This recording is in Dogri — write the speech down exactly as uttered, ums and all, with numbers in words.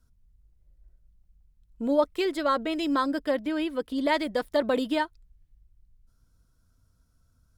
मुवक्किल जवाबें दी मंग करदे होई वकीलै दे दफतर बड़ी गेआ!